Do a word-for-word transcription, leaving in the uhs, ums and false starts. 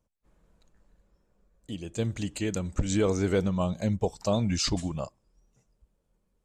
Il est impliqué dans plusieurs événements importants du shogunat.